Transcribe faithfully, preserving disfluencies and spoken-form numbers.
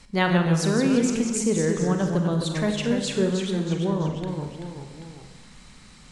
Now, the Missouri is considered one of the most treacherous rivers in the world.